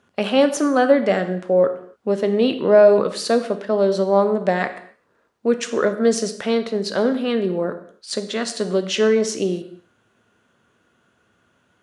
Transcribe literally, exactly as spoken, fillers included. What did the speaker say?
A handsome leather davenport, with a neat row of sofa pillows along the back, which were of Missus Panton's own handiwork, suggested luxurious ease.